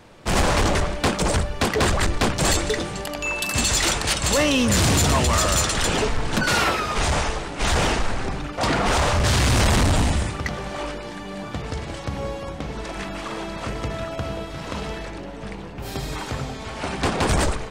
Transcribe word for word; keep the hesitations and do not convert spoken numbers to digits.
Flamethrower!